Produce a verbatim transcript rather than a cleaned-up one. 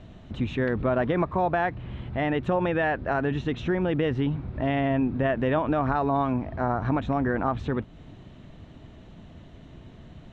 too sure, but I gave them a call back, and they told me that uh, they're just extremely busy and that they don't know how long, uh, how much longer an officer would